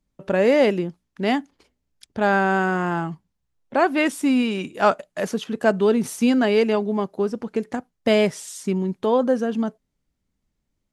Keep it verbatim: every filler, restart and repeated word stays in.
para ele, né? Para para ver se a- essa explicadora ensina ele alguma coisa, porque ele tá péssimo em todas as matérias.